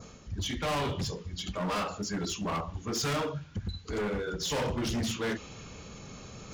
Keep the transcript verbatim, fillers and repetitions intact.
digital, a Comissão Digital há de fazer a sua aprovação, uh, só depois disso é